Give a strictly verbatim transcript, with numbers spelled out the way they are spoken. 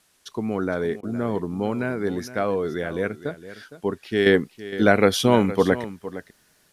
es como la de una hormona del estado de alerta, porque la razón por la que